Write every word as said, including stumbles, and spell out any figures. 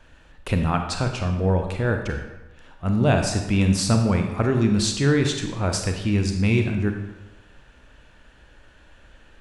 cannot touch our moral character, unless it be in some way utterly mysterious to us that he has made under